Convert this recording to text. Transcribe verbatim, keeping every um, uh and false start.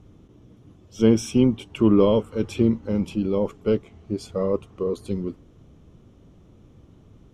They seemed to laugh at him, and he laughed back, his heart bursting with